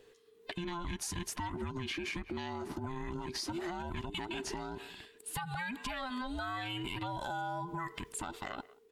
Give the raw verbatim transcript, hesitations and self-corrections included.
You know, it's it's that relationship math where, like, somehow it'll get into somewhere down the line, it'll all work itself out.